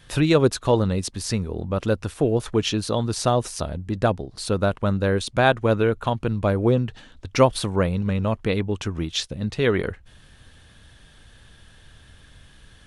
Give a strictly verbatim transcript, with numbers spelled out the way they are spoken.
three of its colonnades be single, but let the fourth, which is on the south side, be double, so that when there is bad weather accompanied by wind, the drops of rain may not be able to reach the interior.